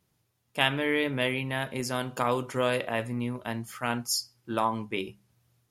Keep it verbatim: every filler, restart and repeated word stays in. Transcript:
Camere Marina is on Cowdroy Avenue and fronts Long Bay.